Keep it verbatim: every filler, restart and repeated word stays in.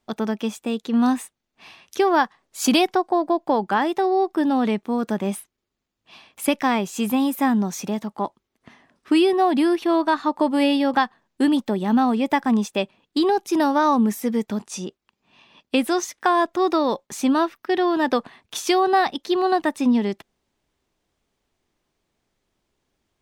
お届けしていきます。今日は知床五湖ガイドウォークのレポートです。世界自然遺産の知床、冬の流氷が運ぶ栄養が海と山を豊かにして命の輪を結ぶ土地。エゾシカ、トド、シマフクロウなど希少な生き物たちによる